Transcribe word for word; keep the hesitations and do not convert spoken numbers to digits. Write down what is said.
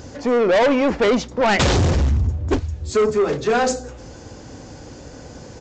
Too low, you face blank. So to adjust,